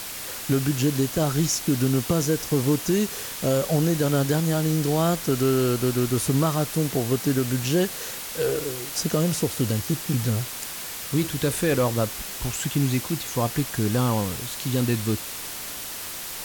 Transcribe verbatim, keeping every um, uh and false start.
Le budget de l'État risque de ne pas être voté. Euh, on est dans la dernière ligne droite de, de, de, de ce marathon pour voter le budget. Euh, c'est quand même source d'inquiétude. Oui, tout à fait. Alors, bah, pour ceux qui nous écoutent, il faut rappeler que là, ce qui vient d'être voté,